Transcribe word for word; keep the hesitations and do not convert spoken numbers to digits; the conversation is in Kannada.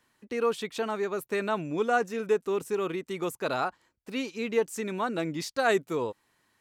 ಟಿರೋ ಶಿಕ್ಷಣ ವ್ಯವಸ್ಥೆನ ಮುಲಾಜಿಲ್ದೇ ತೋರ್ಸಿರೋ ರೀತಿಗೋಸ್ಕರ ತ್ರೀ ಈಡಿಯಟ್ಸ್ ಸಿನ್ಮಾ ನಂಗಿಷ್ಟ ಆಯ್ತು.